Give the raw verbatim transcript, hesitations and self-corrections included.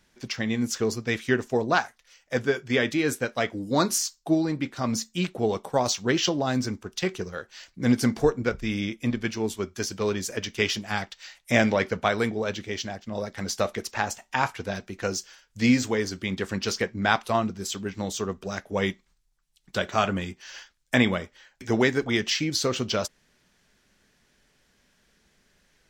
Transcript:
the training and skills that they've heretofore lacked. And the, the idea is that, like, once schooling becomes equal across racial lines in particular, then it's important that the Individuals with Disabilities Education Act and, like, the Bilingual Education Act and all that kind of stuff gets passed after that, because these ways of being different just get mapped onto this original sort of black-white dichotomy. Anyway, the way that we achieve social justice